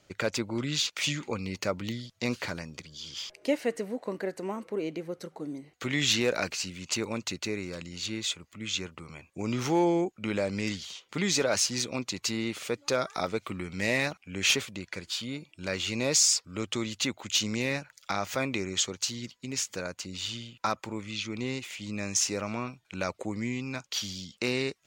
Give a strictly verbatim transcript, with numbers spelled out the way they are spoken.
Les catégories, puis on établit un calendrier. Que faites-vous concrètement pour aider votre commune? Plusieurs activités ont été réalisées sur plusieurs domaines. Au niveau de la mairie, plusieurs assises ont été faites avec le maire, le chef des quartiers, la jeunesse, l'autorité coutumière, afin de ressortir une stratégie approvisionner financièrement la commune qui est